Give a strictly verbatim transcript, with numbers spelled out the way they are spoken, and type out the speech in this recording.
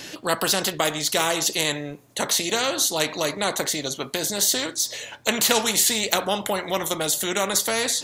represented by these guys in tuxedos, like like not tuxedos, but business suits, until we see at one point one of them has food on his face.